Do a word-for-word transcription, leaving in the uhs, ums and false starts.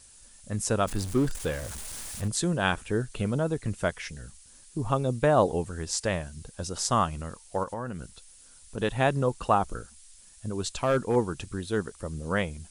and set up his booth there, and soon after came another confectioner, who hung a bell over his stand as a sign or, or ornament, but it had no clapper, and it was tarred over to preserve it from the rain.